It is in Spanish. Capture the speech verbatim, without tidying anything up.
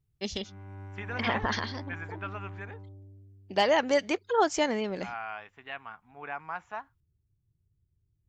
¿Sí te lo quieres? ¿Necesitas las opciones? Dale, dame- dime las opciones, dímele. Ah, se llama Muramasa,